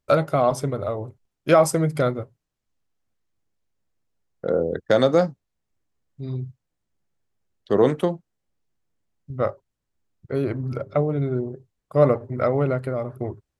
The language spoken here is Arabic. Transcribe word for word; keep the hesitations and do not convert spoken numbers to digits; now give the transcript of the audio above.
أسألك على العاصمة الأول. إيه عاصمة كندا؟ آه كندا. مم. تورونتو. لا. إيه من أول ال- غلط من أولها كده على طول.